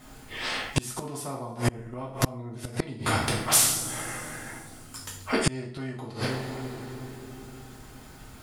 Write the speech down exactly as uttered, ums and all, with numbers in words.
ディスコードサーバーの ユーアールエル は番組ウェブサイトにリンク貼ってあります。はい、えー、ということで